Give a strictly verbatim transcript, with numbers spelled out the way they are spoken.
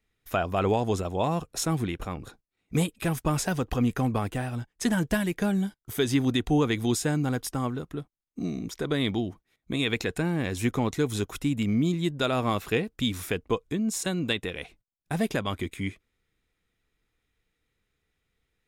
Faire valoir vos avoirs sans vous les prendre. Mais quand vous pensez à votre premier compte bancaire, tu sais, dans le temps à l'école, là, vous faisiez vos dépôts avec vos scènes dans la petite enveloppe. Là. Hum, c'était bien beau. Mais avec le temps, ce vieux compte-là vous a coûté des milliers de dollars en frais, puis vous ne faites pas une scène d'intérêt. Avec la banque Q,